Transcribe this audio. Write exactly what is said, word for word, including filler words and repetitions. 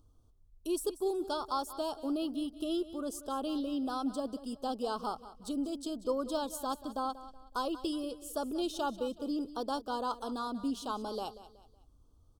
इस भूमका आस्तै उ'नें गी केईं पुरस्कारें लेई नामजद्द कीता गेआ हा, जिं'दे च दो ज्हार सत्त दा आईटीए सभनें शा बेहतरीन अदाकारा अनाम बी शामल ऐ।